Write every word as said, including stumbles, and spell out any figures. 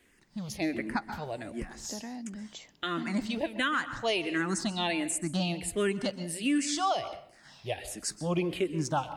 He was handed a cup full of nope. Yes. Um, and if you have not played in our listening audience the game Exploding Kittens, you should. Yes, exploding kittens dot